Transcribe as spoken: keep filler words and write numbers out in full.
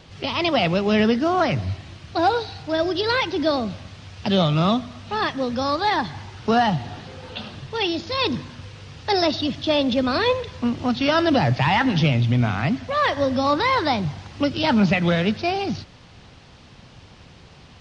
Yeah, anyway, where, where are we going? Well, where would you like to go? I don't know. Right, we'll go there. Where? Where you said. Unless you've changed your mind. What are you on about? I haven't changed my mind. Right, we'll go there then. But you haven't said where it is.